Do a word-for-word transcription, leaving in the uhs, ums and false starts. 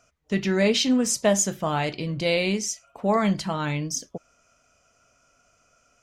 The duration was specified in days, quarantines,